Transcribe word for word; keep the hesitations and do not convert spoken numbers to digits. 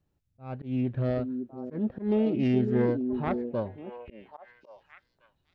but it uh, certainly is possible.